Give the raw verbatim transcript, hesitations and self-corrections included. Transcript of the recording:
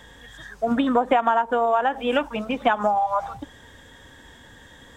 un bimbo si è ammalato all'asilo, quindi siamo tutti